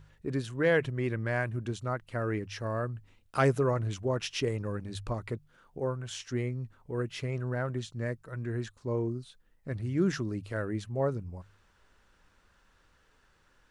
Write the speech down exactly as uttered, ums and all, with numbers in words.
It is rare to meet a man who does not carry a charm, either on his watch chain or in his pocket, or on a string or a chain around his neck under his clothes, and he usually carries more than one.